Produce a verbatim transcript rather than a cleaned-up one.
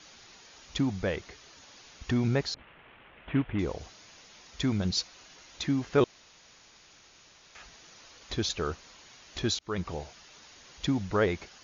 to bake, to mix, to peel, to mince, to fill, to stir, to sprinkle, to break,